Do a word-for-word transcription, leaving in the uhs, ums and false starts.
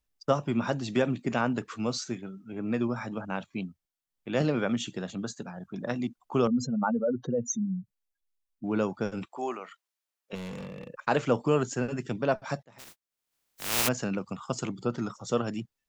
صاحبي، ما حدش بيعمل كده عندك في مصر غير غير نادي واحد واحنا عارفينه. الاهلي ما بيعملش كده، عشان بس تبقى عارف. الاهلي كولر مثلا معانا بقاله ثلاث سنين. ولو كان كولر آه عارف، لو كولر السنه دي كان بيلعب حتى حاجة، مثلا لو كان خسر البطولات اللي خسرها دي،